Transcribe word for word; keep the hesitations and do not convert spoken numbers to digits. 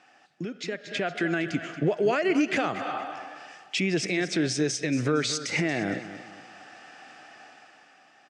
Luke chapter nineteen. Why did he come? Jesus answers this in verse ten.